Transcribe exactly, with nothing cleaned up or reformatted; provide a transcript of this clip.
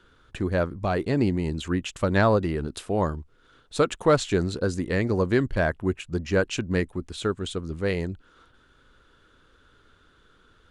to have by any means reached finality in its form. Such questions as the angle of impact which the jet should make with the surface of the vane,